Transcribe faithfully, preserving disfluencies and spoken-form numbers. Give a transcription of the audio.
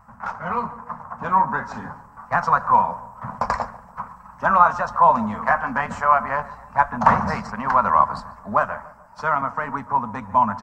Colonel? General Briggs here. Cancel that call. General, I was just calling you. Captain Bates show up yet? Captain Bates? Bates, the new weather officer. Weather? Sir, I'm afraid we pulled a big boner.